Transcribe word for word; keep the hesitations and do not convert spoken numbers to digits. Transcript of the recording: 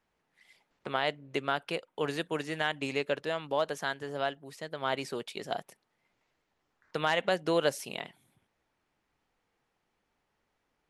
तुम्हारे दिमाग के उर्जे पुर्जे ना डीले करते हुए हम बहुत आसान से सवाल पूछते हैं तुम्हारी सोच के साथ। तुम्हारे पास दो रस्सियां हैं,